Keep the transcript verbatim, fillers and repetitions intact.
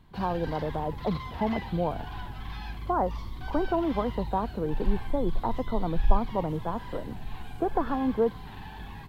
Italian leather bags, and so much more. Plus, Quint only works with factories that use safe, ethical, and responsible manufacturing. Get the high-end goods